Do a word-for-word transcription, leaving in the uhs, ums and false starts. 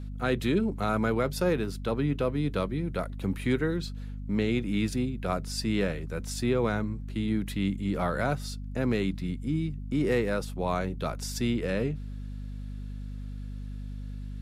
I do. Uh, my website is w w w dot computers made easy dot c a. That's C O M P U T E R S M A D E E A S Y dot C A.